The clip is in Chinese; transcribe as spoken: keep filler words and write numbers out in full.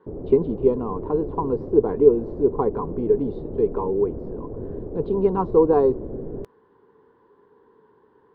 前几天哦，它是创了四百六十四块港币的历史最高位置哦。那今天它收在